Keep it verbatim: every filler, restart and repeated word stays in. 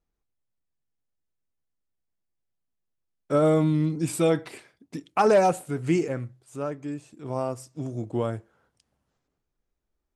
Ähm, ich sag, die allererste W M, sage ich, war es Uruguay.